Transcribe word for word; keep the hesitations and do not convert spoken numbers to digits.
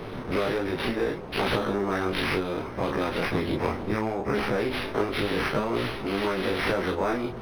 Doar el decide, așa că nu mai am ce să fac la această echipă. Eu mă opresc aici, am înțeles scaun, nu mă interesează banii.